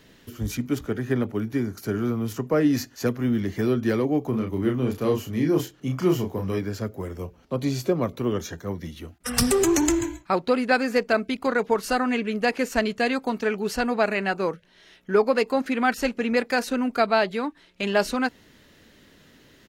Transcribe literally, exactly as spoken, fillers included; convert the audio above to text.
Los principios que rigen la política exterior de nuestro país, se ha privilegiado el diálogo con el gobierno de Estados Unidos, incluso cuando hay desacuerdo. Notisistema, Arturo García Caudillo. Autoridades de Tampico reforzaron el blindaje sanitario contra el gusano barrenador, luego de confirmarse el primer caso en un caballo en la zona